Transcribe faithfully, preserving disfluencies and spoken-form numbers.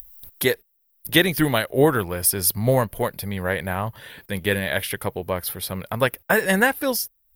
get getting through my order list is more important to me right now than getting an extra couple bucks for some. I'm like, I, and that feels